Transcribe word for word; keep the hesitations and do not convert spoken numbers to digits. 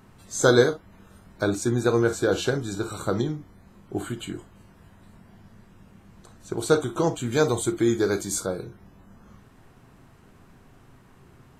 salaire, elle s'est mise à remercier Hachem, disent les Chachamim, au futur. C'est pour ça que quand tu viens dans ce pays d'Eretz Israël,